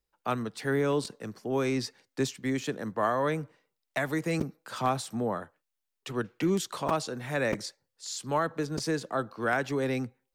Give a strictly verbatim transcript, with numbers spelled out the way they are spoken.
on materials, employees, distribution, and borrowing, everything costs more. To reduce costs and headaches, smart businesses are graduating